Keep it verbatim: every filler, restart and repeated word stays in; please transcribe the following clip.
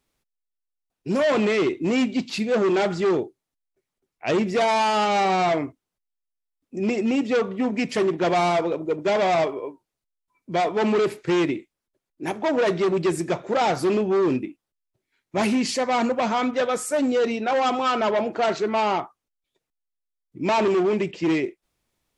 none n'iby'ikibeho nabyo ari bya n'ibyo by'ubwicanyi bw'aba bo muri F P R nabwo buragiye bugeze igakurazo n'ubundi bahisha abantu bahambye abasenyeri na wa mwana wa Mukashema Imana mubundikire